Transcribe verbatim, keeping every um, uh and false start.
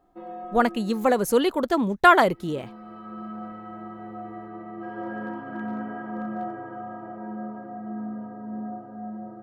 உனக்கு இவ்வளவு சொல்லி கொடுத்த முட்டாளா இருக்கியே.